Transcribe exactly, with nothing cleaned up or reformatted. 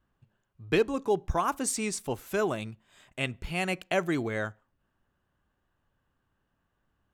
biblical prophecies fulfilling, and panic everywhere.